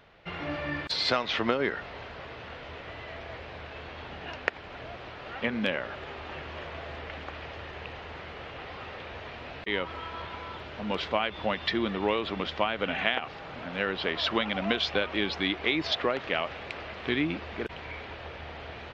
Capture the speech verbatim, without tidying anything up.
Sounds familiar. In there. Almost five point two, and the Royals almost five and a half. And there is a swing and a miss. That is the eighth strikeout. Did he get it?